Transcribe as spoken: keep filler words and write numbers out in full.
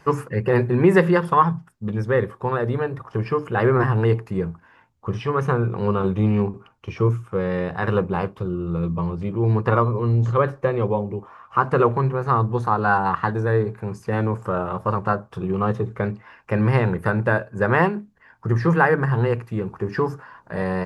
شوف، كانت الميزه فيها بصراحه بالنسبه لي في الكوره القديمه، انت كنت بتشوف لعيبه مهاريه كتير. كنت تشوف مثلا رونالدينيو، تشوف آه، اغلب لعيبه البرازيل والمنتخب- والمنتخبات التانيه برضه. حتى لو كنت مثلا هتبص على حد زي كريستيانو في الفتره بتاعت اليونايتد، كان كان مهاري. فانت زمان كنت بتشوف لعيبه مهاريه كتير، كنت بتشوف